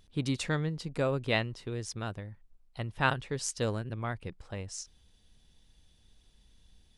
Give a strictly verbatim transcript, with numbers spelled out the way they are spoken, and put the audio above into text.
He determined to go again to his mother, and found her still in the marketplace.